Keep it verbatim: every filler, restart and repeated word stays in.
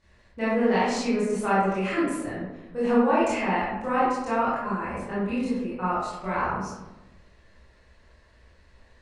Nevertheless, she was decidedly handsome, with her white hair, bright dark eyes, and beautifully arched brows.